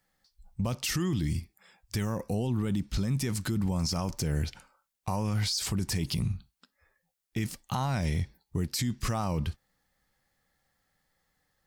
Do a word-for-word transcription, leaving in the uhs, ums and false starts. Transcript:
But truly, there are already plenty of good ones out there, ours for the taking. If I were too proud